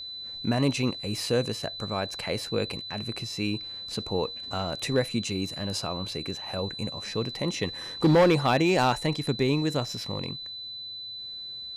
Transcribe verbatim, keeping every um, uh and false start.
managing a service that provides casework and advocacy support uh, to refugees and asylum seekers held in offshore detention. Good morning, Heidi. Uh, thank you for being with us this morning.